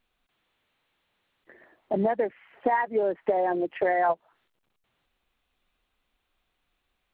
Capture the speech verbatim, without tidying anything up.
Another fabulous day on the trail.